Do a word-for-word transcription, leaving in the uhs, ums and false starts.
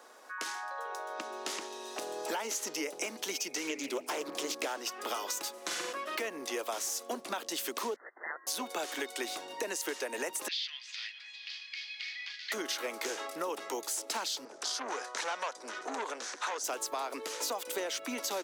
Leiste dir endlich die Dinge, die du eigentlich gar nicht brauchst. Gönn dir was und mach dich für kurz super glücklich, denn es wird deine letzte Chance sein. Kühlschränke, Notebooks, Taschen, Schuhe, Klamotten, Uhren, Haushaltswaren, Software, Spielzeug